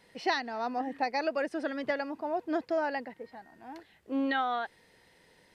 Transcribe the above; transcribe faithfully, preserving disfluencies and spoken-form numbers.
Ya no, vamos a destacarlo, por eso solamente hablamos con vos, no todos hablan castellano, ¿no? No.